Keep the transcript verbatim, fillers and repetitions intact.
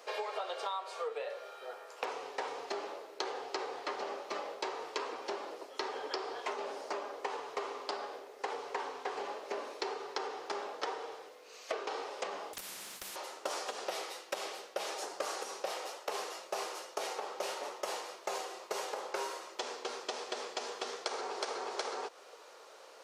Fourth on the toms for a bit.